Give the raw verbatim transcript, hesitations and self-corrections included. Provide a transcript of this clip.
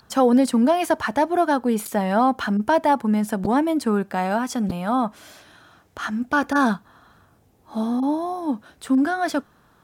저 오늘 종강에서 바다 보러 가고 있어요. 밤바다 보면서 뭐 하면 좋을까요? 하셨네요. 밤바다. 어, 종강하셨...